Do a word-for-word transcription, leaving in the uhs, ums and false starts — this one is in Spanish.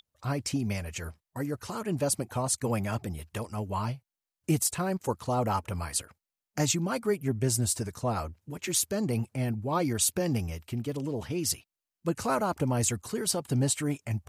I T manager, are your cloud investment costs going up and you don't know why? It's time for Cloud Optimizer. As you migrate your business to the cloud, what you're spending and why you're spending it can get a little hazy. But Cloud Optimizer clears up the mystery and